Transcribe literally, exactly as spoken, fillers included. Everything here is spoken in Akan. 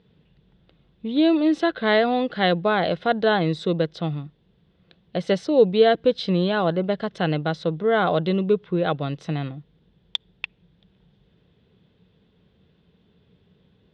Wiem nsakrae ho nkaebɔ a ɛfa da a nsuo bɛtɔ ho. Ɛsɛ sɛ obiara pɛ kyiniiɛ a ɔde bɛkata ne ba so bere a ɔde no bɛpue abɔntene no.